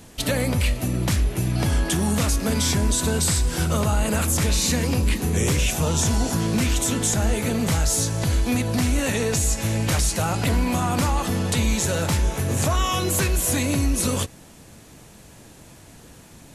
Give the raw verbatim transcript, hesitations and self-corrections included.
Ich denk, du warst mein schönstes Weihnachtsgeschenk. Ich versuch nicht zu zeigen, was mit mir ist, dass da immer noch diese Wahnsinnssehnsucht